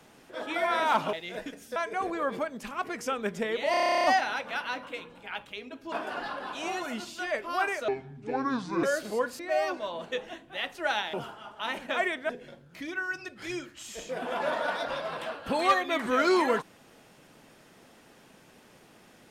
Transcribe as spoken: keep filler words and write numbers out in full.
Yeah. I know we were putting topics on the table. Yeah, I got. I came. I came to play. Holy shit! What is? What is this? Sports mammal. That's right. I have I did not. Cooter in the gooch. Pour him a brew.